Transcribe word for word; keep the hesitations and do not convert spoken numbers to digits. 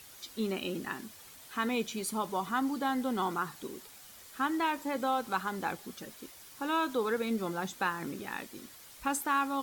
اینه عیناً. همه چیزها با هم بودند و نامحدود، هم در تعداد و هم در کوچکی. حالا دوباره به این جملهش برمیگردیم. پس در واقع